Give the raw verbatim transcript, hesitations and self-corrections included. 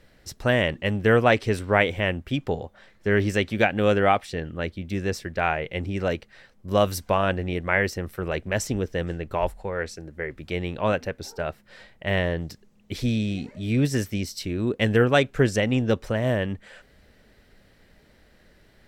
his plan, and they're like his right hand people. They're he's like, you got no other option, like you do this or die. And he like loves Bond, and he admires him for like messing with him in the golf course in the very beginning, all that type of stuff. And he uses these two, and they're like presenting the plan